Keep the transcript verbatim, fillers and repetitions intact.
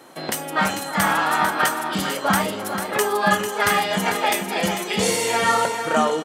ไม่สามัคคีไว้รวมใจกันเป็นหนึ่งเดียวเรา